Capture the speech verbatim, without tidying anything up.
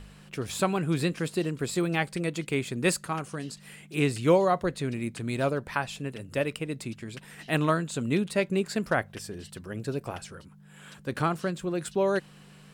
For someone who's interested in pursuing acting education, this conference is your opportunity to meet other passionate and dedicated teachers and learn some new techniques and practices to bring to the classroom. The conference will explore